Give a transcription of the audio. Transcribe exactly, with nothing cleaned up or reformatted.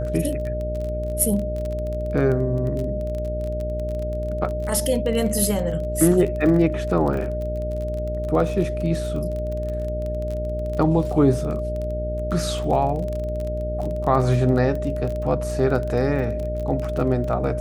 artística. Sim. Hum, Acho que é independente do género. A minha, a minha questão é: tu achas que isso é uma coisa pessoal, quase genética, pode ser até comportamental, etcétera?